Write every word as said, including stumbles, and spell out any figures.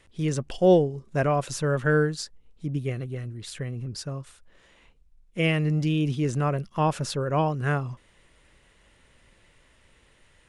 He is a Pole, that officer of hers, he began again, restraining himself. And indeed, he is not an officer at all now.